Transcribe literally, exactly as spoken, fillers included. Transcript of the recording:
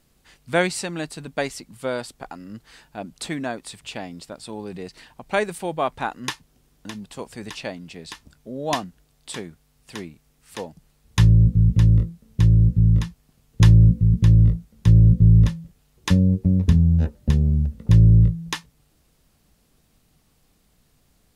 Very similar to the basic verse pattern, um, two notes have changed, that's all it is. I'll play the four bar pattern and then we'll talk through the changes. One, two, three, four.